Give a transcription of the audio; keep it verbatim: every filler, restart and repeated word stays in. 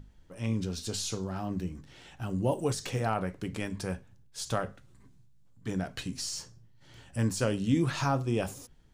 angels just surrounding, and what was chaotic began to start being at peace. And so you have the